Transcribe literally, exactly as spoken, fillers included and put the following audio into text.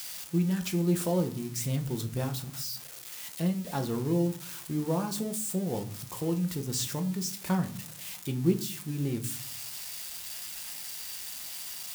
we naturally follow the examples about us, and as a rule, we rise or fall according to the strongest current in which we live.